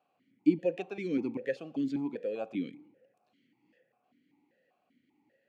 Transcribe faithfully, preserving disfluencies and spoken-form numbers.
¿Y por qué te digo esto? Porque es un consejo que te doy a ti hoy.